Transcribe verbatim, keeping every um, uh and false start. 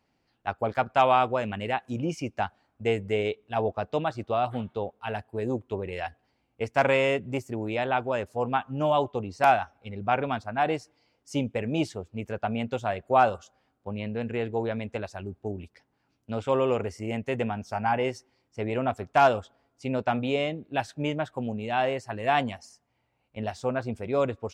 la cual captaba agua de manera ilícita desde la bocatoma situada junto al acueducto veredal. Esta red distribuía el agua de forma no autorizada en el barrio Manzanares sin permisos ni tratamientos adecuados, poniendo en riesgo obviamente la salud pública. No solo los residentes de Manzanares se vieron afectados, sino también las mismas comunidades aledañas en las zonas inferiores por